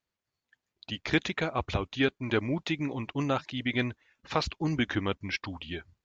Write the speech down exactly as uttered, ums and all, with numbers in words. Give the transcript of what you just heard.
Die Kritiker applaudierten der mutigen und unnachgiebigen, fast unbekümmerten Studie.